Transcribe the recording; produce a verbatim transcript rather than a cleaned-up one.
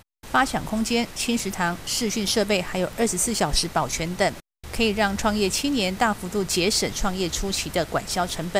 发想空间、轻食堂、视讯设备，还有二十四小时保全等，可以让创业青年大幅度节省创业初期的管销成本。